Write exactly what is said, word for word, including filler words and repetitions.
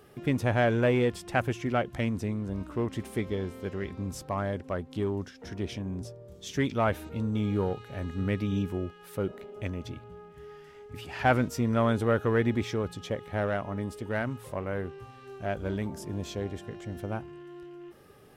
into her layered tapestry-like paintings and quilted figures that are inspired by guild traditions, street life in New York, and medieval folk energy. If you haven't seen Lauren's work already, be sure to check her out on Instagram. Follow uh, the links in the show description for that.